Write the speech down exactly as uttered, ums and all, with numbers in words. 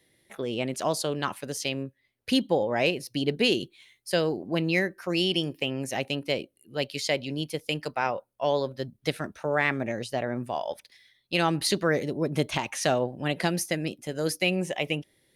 And it's also not for the same people, right? It's B two B. So when you're creating things, I think that, like you said, you need to think about all of the different parameters that are involved. You know, I'm super with the tech. So when it comes to me to those things, I think